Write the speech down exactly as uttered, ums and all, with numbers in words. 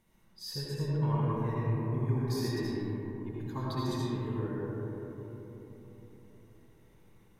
Setting on in New York City, he becomes a superhero.